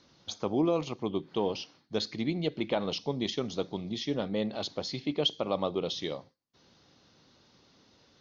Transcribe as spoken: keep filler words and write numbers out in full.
Es tabula els reproductors descrivint i aplicant les condicions de condicionament específiques per a la maduració.